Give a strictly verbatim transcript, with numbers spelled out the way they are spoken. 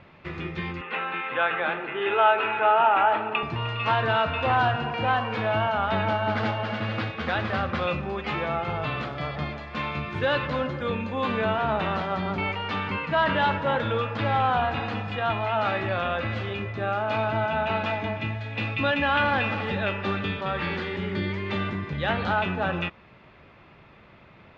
Jangan hilangkan harapan Kanda, Kanda memuja sekuntum bunga, Kanda perlukan cahaya cinta, menanti embun pagi yang akan